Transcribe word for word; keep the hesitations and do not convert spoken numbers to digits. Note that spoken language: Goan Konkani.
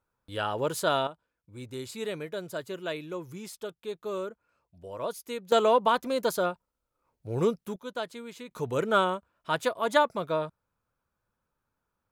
ह्या वर्सा विदेशी रेमिटन्सांचेर लायिल्लो वीस टक्के कर बरोच तेंप जालो बातमेंत आसा, म्हुणून तुका ताचेविशीं खबर ना हाचें अजाप म्हाका.